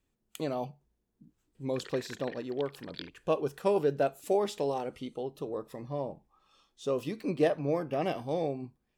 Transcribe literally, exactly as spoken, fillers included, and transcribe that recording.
you know, most places don't let you work from a beach. But with COVID, that forced a lot of people to work from home. So if you can get more done at home